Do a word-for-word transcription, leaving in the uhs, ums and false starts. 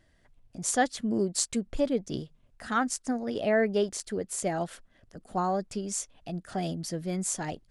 In such moods, stupidity constantly arrogates to itself the qualities and claims of insight,